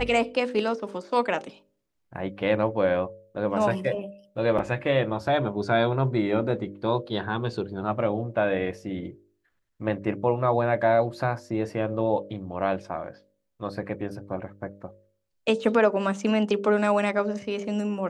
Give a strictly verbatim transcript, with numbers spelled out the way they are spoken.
crees que filósofo Sócrates? Ay, que no puedo. Lo que pasa No, es que, hombre. lo que pasa es que, no sé, me puse a ver unos videos de TikTok y ajá, me surgió una pregunta de si mentir por una buena causa sigue siendo inmoral, ¿sabes? No sé qué piensas tú al respecto. Hecho, pero como así mentir por una buena causa sigue siendo inmoral.